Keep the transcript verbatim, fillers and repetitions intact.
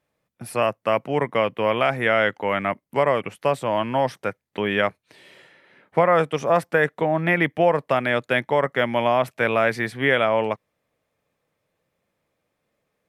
saattaa purkautua lähiaikoina. Varoitustaso on nostettu ja varoitusasteikko on neliportainen, joten korkeammalla asteella ei siis vielä olla